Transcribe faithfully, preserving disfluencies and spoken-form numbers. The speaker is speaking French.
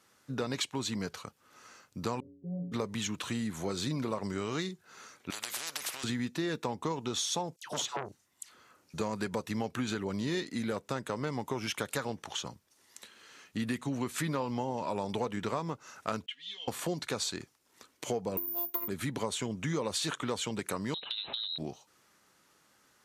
d'un explosimètre. Dans la bijouterie voisine de l'armurerie, le degré d'explosivité est encore de cent pour cent. Dans des bâtiments plus éloignés, il atteint quand même encore jusqu'à quarante pour cent. Il découvre finalement, à l'endroit du drame, un tuyau en fonte cassé. Probablement les vibrations dues à la circulation des camions.